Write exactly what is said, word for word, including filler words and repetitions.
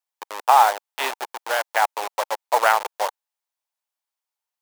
high is the grand capital around the corner.